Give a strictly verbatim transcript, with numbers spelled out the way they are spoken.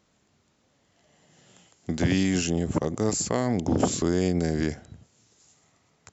движнев о гасан гусейнове